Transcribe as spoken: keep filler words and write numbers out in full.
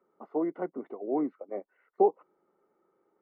そういうタイプの人が多いんですかね。そう